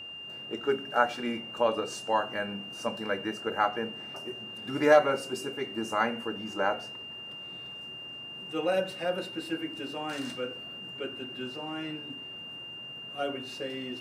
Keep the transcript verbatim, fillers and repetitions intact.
It could actually cause a spark and something like this could happen. Do they have a specific design for these labs? The labs have a specific design, but but the design, I would say, is